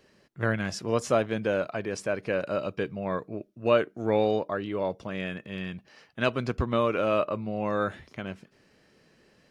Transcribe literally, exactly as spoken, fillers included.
Very nice. Well, let's dive into Idea Statica a, a bit more. What role are you all playing in, in helping to promote a, a more kind of